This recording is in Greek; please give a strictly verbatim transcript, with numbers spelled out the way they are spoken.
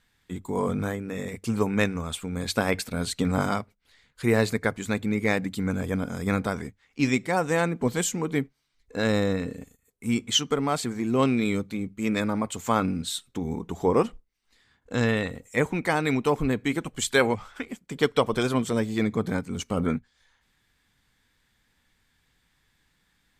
να είναι κλειδωμένο, ας πούμε, στα extras και να χρειάζεται κάποιος να κυνηγάει αντικείμενα για να, για να τα δει. Ειδικά δε αν υποθέσουμε ότι ε, η, η Supermassive δηλώνει ότι είναι ένα μάτσο fans του, του horror. Ε, έχουν κάνει, μου το έχουν πει και το πιστεύω και το αποτέλεσμα τους, αλλά και γενικότερα τέλος πάντων,